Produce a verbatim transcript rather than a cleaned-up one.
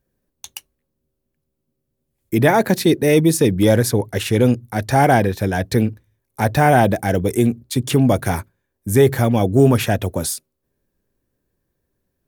Idan aka ce ɗaya bisa biyar sau ashirin a tara da talatin a tara da arba'in cikin baka, zai kama goma sha takwas.